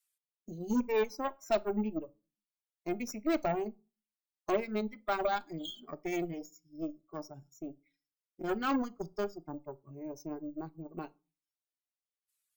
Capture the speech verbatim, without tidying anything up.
y de eso saco un libro. En bicicleta, ¿eh? Obviamente para eh, hoteles y cosas así. Pero no muy costoso tampoco, ¿eh? O sea, más normal.